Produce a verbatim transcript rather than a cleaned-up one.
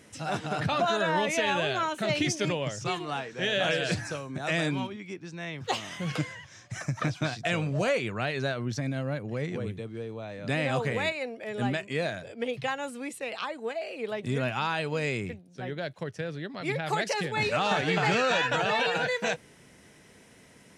Conqueror, but, uh, we'll say yeah, that. Conquistador. Say Something like that. Yeah. That's what she told me. I was and, like, Mom, where you get this name from? That's what she told and me. Way, right? Is that, are we saying that right? Way? Way, W A Y. Dang, you know, okay. Way and, and like, me, yeah. Mexicanos, we say, I weigh. Like, you're like, I weigh. So like, you got Cortez, you might be half Cortez Mexican. Way, you oh, you good, bro.